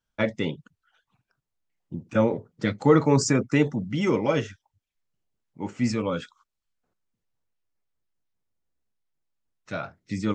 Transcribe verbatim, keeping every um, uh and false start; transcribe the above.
tempo. Então, de acordo com o seu tempo biológico ou fisiológico? Tá,